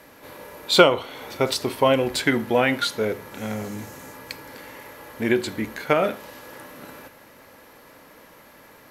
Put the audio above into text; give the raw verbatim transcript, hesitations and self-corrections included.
So that's the final two blanks that um, needed to be cut.